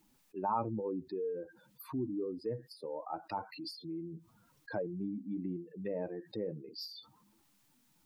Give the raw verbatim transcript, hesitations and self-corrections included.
Larmoi de furioseco atakis min, kaj mi ilin ne retenis.